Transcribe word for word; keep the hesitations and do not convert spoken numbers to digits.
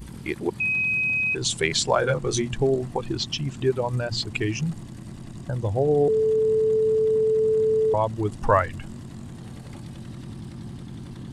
It would. His face light up as he told what his chief did on this occasion, and the whole throbbed with pride.